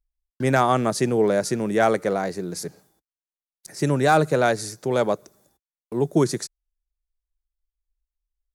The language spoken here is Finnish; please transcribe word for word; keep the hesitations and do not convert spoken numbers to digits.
minä annan sinulle ja sinun jälkeläisillesi. Sinun jälkeläisesi tulevat lukuisiksi